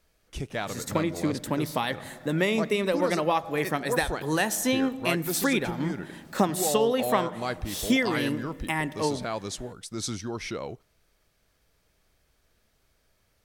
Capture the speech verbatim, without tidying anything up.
kick out of it. twenty-two to twenty-five. Because, the main like, theme that we're going to walk away from is that blessing here, right? and this freedom comes you solely from my people. hearing I am your people. and This is how this works. This is your show.